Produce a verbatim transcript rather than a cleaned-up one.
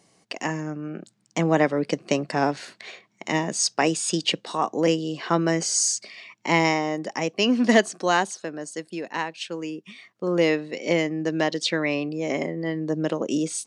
um, and whatever we could think of. Uh, spicy chipotle hummus. And I think that's blasphemous if you actually live in the Mediterranean and the Middle East.